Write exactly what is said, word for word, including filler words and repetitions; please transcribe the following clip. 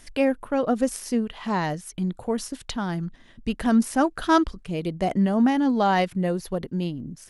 scarecrow of a suit has, in course of time, become so complicated that no man alive knows what it means.